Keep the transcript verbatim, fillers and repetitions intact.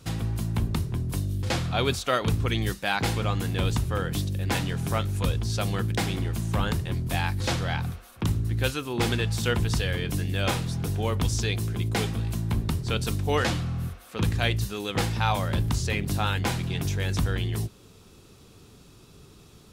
I would start with putting your back foot on the nose first, and then your front foot somewhere between your front and back strap. Because of the limited surface area of the nose, the board will sink pretty quickly. So it's important for the kite to deliver power at the same time you begin transferring your